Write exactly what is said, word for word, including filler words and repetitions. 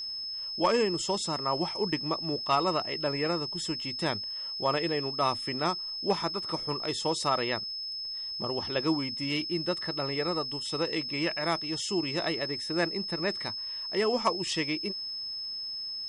waa inaynu soo saarnaa wax u dhigma muuqaalada ay dhallinyarada ku soo jiitaan waana inaynu dhaafinaa waxa dadka xun ay soo saarayaan mar wax laga weydiiyey in dadka dhallinyarada duubsada ee geeya ciraaq iyo suuriya ay adeegsadaan internetka ayaa waxa uu sheegay in